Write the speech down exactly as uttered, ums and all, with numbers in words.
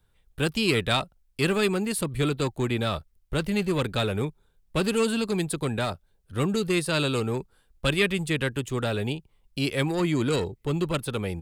ప్రతి ఏటా ఇరవై మంది సభ్యులతో కూడిన ప్రతినిధి వర్గాలను పది రోజులకు మించకుండా రెండు దేశాలలోనూ పర్యటించేటట్టు చూడాలని ఈ ఎంఒయులో పొందుపరచడమైంది.